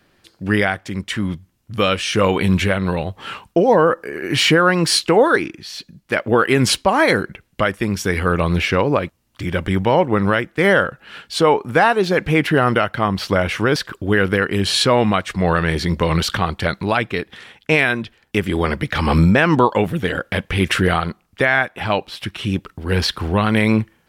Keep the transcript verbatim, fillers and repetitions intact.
reacting to the show in general, or sharing stories that were inspired by things they heard on the show, like D W Baldwin right there. So that is at patreon.com slash risk, where there is so much more amazing bonus content like it. And if you want to become a member over there at Patreon, that helps to keep Risk running.